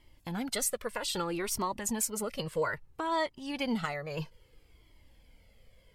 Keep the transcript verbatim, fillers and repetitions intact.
And I'm just the professional your small business was looking for. But you didn't hire me.